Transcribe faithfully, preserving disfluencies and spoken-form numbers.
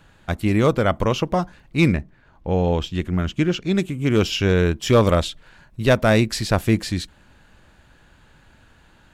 ακυριότερα πρόσωπα είναι ο συγκεκριμένος κύριος, είναι και ο κύριος ε, Τσιόδρας για τα ίξις αφίξεις